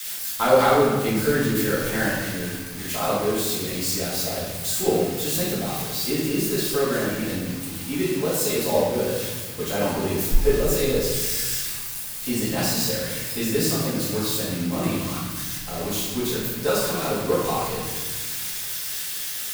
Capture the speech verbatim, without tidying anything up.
I, I would encourage you, if you're a parent and your, your child goes to an A C S-side school, just think about this. Is, is this program even, even, let's say it's all good, which I don't believe, but let's say it is. Is it necessary? Is this something that's worth spending money on? Uh, which, which does come out of your pocket.